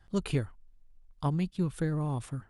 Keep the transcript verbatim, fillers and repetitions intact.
Look here, I'll make you a fair offer.